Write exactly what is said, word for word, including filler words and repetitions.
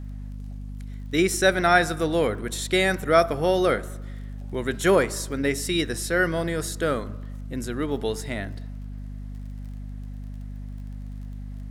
These seven eyes of the Lord, which scan throughout the whole earth, will rejoice when they see the ceremonial stone in Zerubbabel's hand.